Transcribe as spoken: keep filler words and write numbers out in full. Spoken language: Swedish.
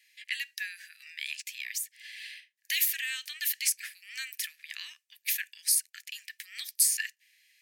eller Boohoo Male Tears. Det är förödande för diskussionen, tror jag, och för oss att inte på något sätt